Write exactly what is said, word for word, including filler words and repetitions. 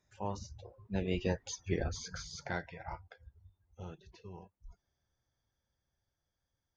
First, navigate via Skagerrak, a detour.